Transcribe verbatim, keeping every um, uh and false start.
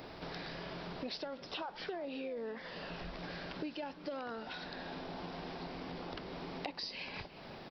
We're gonna start with the top three here. We got the X